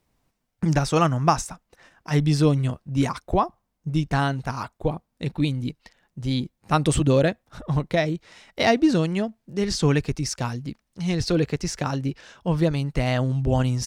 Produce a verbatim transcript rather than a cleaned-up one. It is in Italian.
da sola non basta. Hai bisogno di acqua, di tanta acqua e quindi di tanto sudore, ok? E hai bisogno del sole che ti scaldi. E il sole che ti scaldi ovviamente è un buon